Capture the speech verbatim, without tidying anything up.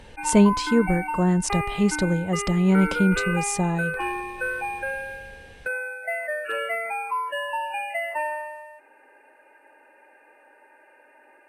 Saint Hubert glanced up hastily as Diana came to his side.